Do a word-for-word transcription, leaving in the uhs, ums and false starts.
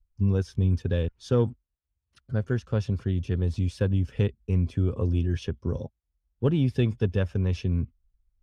listening today. So my first question for you, Jim, is you said you've hit into a leadership role. What do you think the definition